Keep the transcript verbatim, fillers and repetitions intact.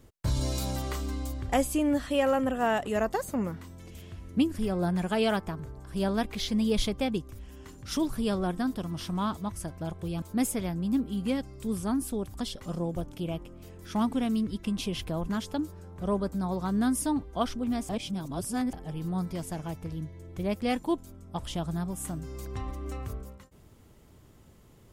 Ә син хыялланырга яратасыңмы? Мин хыялланырга яратам. Хыяллар кешене яшәтә бит. Шул хыяллардан тормышыма максатлар куям. Мәсәлән, минем өйгә тузан суырткыч робот кирәк. Шуңа күрә мин икенче эшкә урнаштым. Роботны алганнан соң аш бүлмәсе эченә мазан ремонт ясарга телим. Теләкләр күп, акча гына булсын.